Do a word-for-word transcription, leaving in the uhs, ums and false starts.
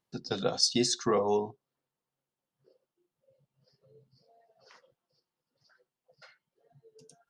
The Dusty Scroll.